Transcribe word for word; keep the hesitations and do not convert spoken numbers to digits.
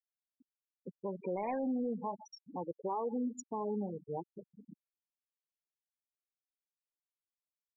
It was glaringly hot, maar de cloudy sky made it rough.